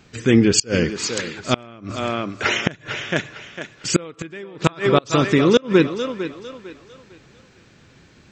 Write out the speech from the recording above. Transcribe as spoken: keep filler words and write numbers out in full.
thing to say. Um, um, so today we'll talk about something a little bit, a little bit, a little bit.